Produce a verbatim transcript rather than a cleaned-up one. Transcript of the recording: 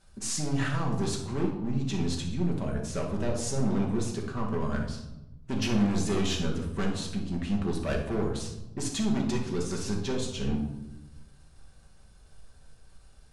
seeing how this great region is to unify itself without some linguistic compromise. The Germanization of the French-speaking peoples by force is too ridiculous a suggestion